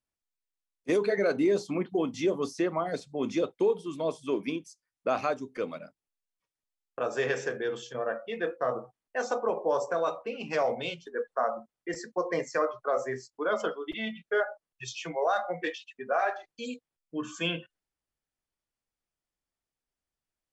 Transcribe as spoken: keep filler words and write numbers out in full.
Eu que agradeço. Muito bom dia a você, Márcio. Bom dia a todos os nossos ouvintes da Rádio Câmara. Prazer receber o senhor aqui, deputado. Essa proposta, ela tem realmente, deputado, esse potencial de trazer segurança jurídica, de estimular a competitividade e, por fim,